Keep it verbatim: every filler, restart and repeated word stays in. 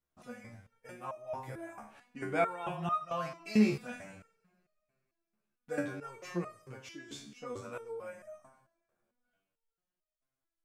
and not walking out. You're better off not knowing anything than to know truth, but choose, chose another way out.